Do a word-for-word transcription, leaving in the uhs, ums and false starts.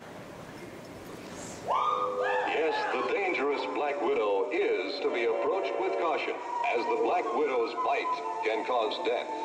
Yes, the dangerous black widow is to be approached with caution, as the black widow's bite can cause death.